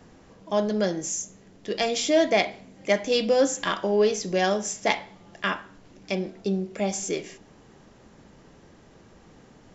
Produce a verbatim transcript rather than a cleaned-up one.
ornaments to ensure that their tables are always well set up and impressive.